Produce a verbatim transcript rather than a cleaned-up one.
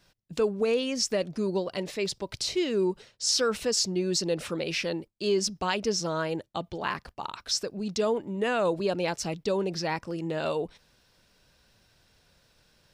the ways that Google and Facebook, too, surface news and information is by design a black box that we don't know, we on the outside don't exactly know